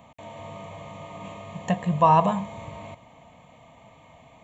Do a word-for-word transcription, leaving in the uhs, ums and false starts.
так и баба.